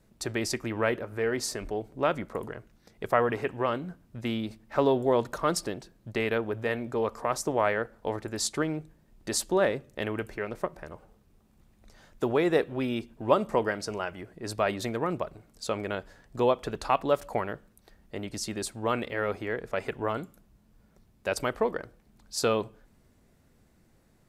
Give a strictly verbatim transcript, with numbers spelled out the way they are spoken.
to basically write a very simple LabVIEW program. If I were to hit run, the hello world constant data would then go across the wire over to this string display, and it would appear on the front panel. The way that we run programs in LabVIEW is by using the run button. So I'm going to go up to the top left corner, and you can see this run arrow here. If I hit run, that's my program. So